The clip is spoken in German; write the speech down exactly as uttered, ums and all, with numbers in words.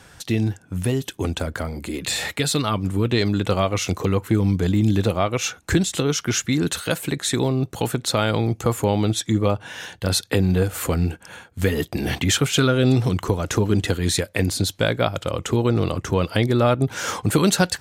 den Weltuntergang geht. Gestern Abend wurde im literarischen Kolloquium Berlin literarisch künstlerisch gespielt. Reflexion, Prophezeiung, Performance über das Ende von Welten. Die Schriftstellerin und Kuratorin Theresia Enzensberger hatte Autorinnen und Autoren eingeladen. Und für uns hat